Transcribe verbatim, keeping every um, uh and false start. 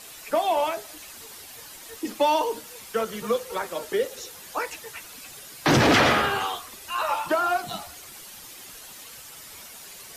Go on. He's bald. Does he look like a bitch? What? Does